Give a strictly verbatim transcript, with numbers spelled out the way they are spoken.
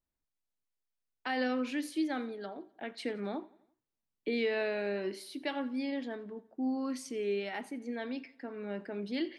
Alors, je suis à Milan actuellement et euh, super ville, j'aime beaucoup, c'est assez dynamique comme, comme ville.